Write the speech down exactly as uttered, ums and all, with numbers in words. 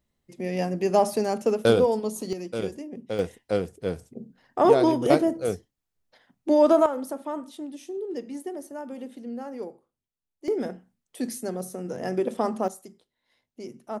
etmiyor. Yani bir rasyonel tarafı da Evet. olması gerekiyor, Evet. değil mi? Evet. Evet. Evet. Ama Yani bu, ben evet, evet. bu odalar mesela fan, şimdi düşündüm de bizde mesela böyle filmler yok. Değil mi? Türk sinemasında yani böyle fantastik değil.